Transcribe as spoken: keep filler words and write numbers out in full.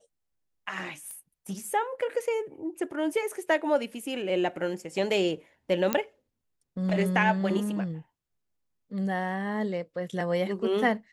Ah, Sisam, creo que se, se pronuncia. Es que está como difícil eh, la pronunciación de, del nombre, pero está buenísima. Mm, dale, pues la voy a Ujú. escuchar.